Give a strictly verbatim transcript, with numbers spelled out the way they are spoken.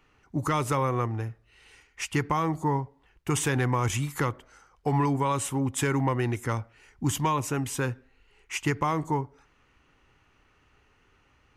Ukázala na mne. Štěpánko, to se nemá říkat, omlouvala svou dceru maminka. Usmál jsem se. Štěpánko,